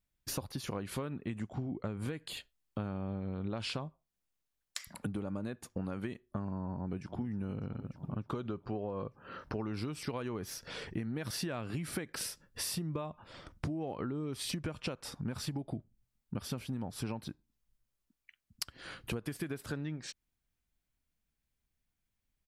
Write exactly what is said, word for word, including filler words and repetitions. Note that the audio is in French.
sorti sur iPhone, et du coup avec euh, l'achat de la manette, on avait un bah du coup une un code pour euh, pour le jeu sur iOS. Et merci à Rifex Simba pour le super chat. Merci beaucoup. Merci infiniment, c'est gentil. Tu vas tester Death Stranding